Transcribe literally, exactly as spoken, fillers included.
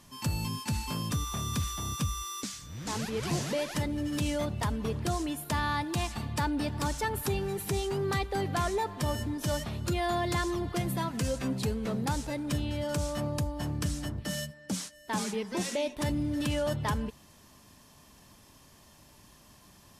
Tạm biệt búp bê thân yêu, tạm biệt gấu Misa nhé. Tạm biệt thỏ trắng xinh xinh, mai tôi vào lớp một rồi. Nhớ lắm quên sao được trường mầm non thân yêu. Tạm biệt búp bê thân yêu, tạm biệt